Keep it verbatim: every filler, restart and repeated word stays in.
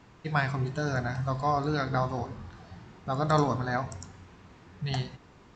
ที่ My Computer นะเราก็เลือกดาวน์โหลดเราก็ดาวน์โหลดมาแล้วนี่